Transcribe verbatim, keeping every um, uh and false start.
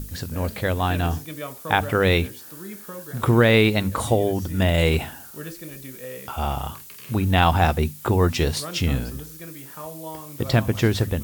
of North Carolina after a gray and cold May. We're just going to do A. Uh, we now have a gorgeous June. The temperatures have been